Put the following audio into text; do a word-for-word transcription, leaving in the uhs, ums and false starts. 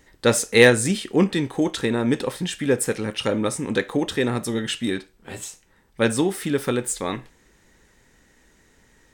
dass er sich und den Co-Trainer mit auf den Spielerzettel hat schreiben lassen und der Co-Trainer hat sogar gespielt. Was? Weil so viele verletzt waren.